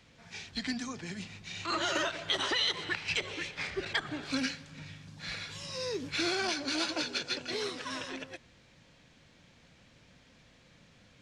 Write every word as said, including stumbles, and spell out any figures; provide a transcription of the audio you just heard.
You can do it, baby.